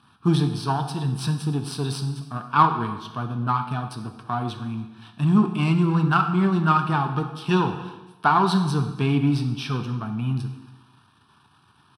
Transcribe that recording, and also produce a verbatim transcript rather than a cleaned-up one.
whose exalted and sensitive citizens are outraged by the knockouts of the prize ring, and who annually not merely knock out, but kill thousands of babies and children by means of